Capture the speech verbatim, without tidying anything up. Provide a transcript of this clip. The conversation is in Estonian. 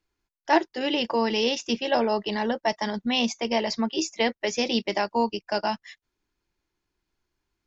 Tartu Ülikooli eesti filoloogina lõpetanud mees tegeles magistriõppes eripedagoogikaga.